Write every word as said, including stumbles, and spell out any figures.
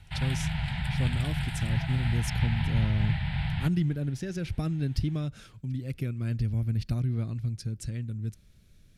Joyce schon aufgezeichnet und jetzt kommt äh, Andi mit einem sehr, sehr spannenden Thema um die Ecke und meinte, boah, wenn ich darüber anfange zu erzählen, dann wird